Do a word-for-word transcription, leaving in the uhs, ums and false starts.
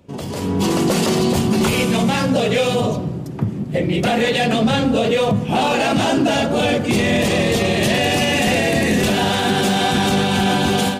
Y no mando yo, en mi barrio ya no mando yo, ahora manda cualquiera.